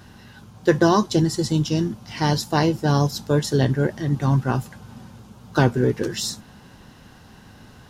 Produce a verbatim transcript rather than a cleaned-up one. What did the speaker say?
The Dodge Genesis engine has five valves per cylinder and downdraft carburetors.